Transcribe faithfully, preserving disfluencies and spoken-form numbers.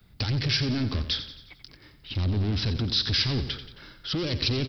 Dankeschön an Gott. Ich habe wohl verdutzt geschaut. So erklärt